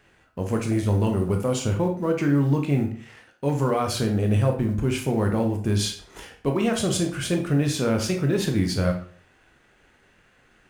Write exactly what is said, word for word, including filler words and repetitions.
Unfortunately, he's no longer with us. I hope, Roger, you're looking over us and, and helping push forward all of this. But we have some synchronis- uh, synchronicities. Uh,